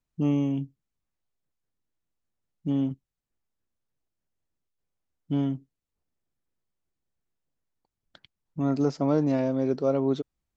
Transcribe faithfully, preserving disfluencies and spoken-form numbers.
हम्म। हम्म। हम्म। मतलब समझ नहीं आया, मेरे द्वारा पूछो।